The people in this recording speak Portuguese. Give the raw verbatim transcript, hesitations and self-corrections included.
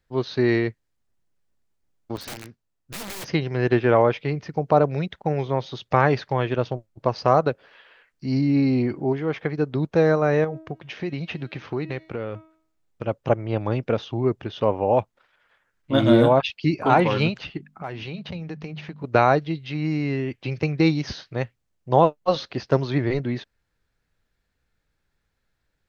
Você, você, assim, de maneira geral, acho que a gente se compara muito com os nossos pais, com a geração passada, e hoje eu acho que a vida adulta ela é um pouco diferente do que foi, né, para para para minha mãe, para sua, para sua avó. E eu Aham, acho que a concordo. gente, a gente ainda tem dificuldade de, de entender isso, né? Nós que estamos vivendo isso